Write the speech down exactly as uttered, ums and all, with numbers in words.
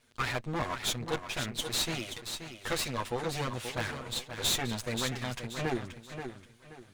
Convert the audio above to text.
I had marks and good plants for seed, cutting off all the other flowers as soon as they went out of bloom.